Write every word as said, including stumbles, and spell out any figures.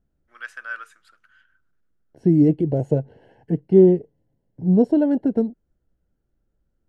una escena de Los Simpsons. Sí, es que pasa. Es que no solamente tan-